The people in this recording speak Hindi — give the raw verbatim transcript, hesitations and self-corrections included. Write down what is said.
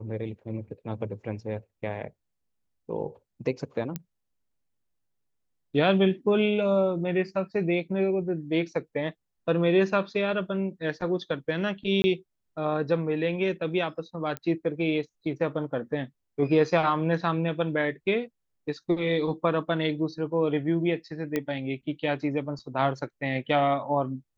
और मेरे लिखने में कितना का डिफरेंस है क्या है, तो देख सकते हैं ना। यार बिल्कुल, अ, मेरे हिसाब से देखने को तो देख सकते हैं। पर मेरे हिसाब से यार अपन ऐसा कुछ करते हैं ना कि अ, जब मिलेंगे तभी आपस में बातचीत करके ये चीजें अपन करते हैं, क्योंकि ऐसे आमने सामने अपन बैठ के इसके ऊपर अपन एक दूसरे को रिव्यू भी अच्छे से दे पाएंगे कि क्या चीजें अपन सुधार सकते हैं, क्या और